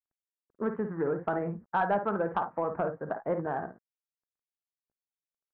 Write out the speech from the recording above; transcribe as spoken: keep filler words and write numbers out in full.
which is really funny. Uh, that's one of the top four posts about in the